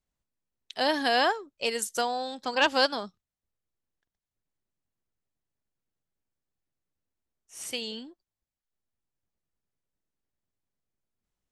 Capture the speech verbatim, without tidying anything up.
Aham, eles estão estão gravando. Sim.